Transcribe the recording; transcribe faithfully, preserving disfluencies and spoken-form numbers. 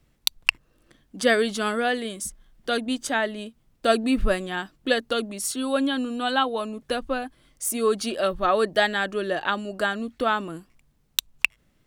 Jerry John Rawlings, Tɔgbi Charlie, Tɔgbi Ʋenya kple tɔgbi siwo nye nunɔla wɔ nuteƒe siwo dzi eʋawo dana ɖo le amuga nutoa me.